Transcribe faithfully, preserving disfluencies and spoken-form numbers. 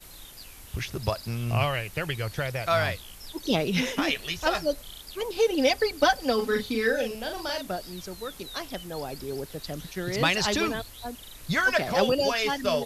Push the button. All right, there we go. Try that. All now. right. Okay. Hi, Lisa. I'm, I'm hitting every button over here, and none of my buttons are working. I have no idea what the temperature it's is. Minus two. You're okay, in a cold place, though.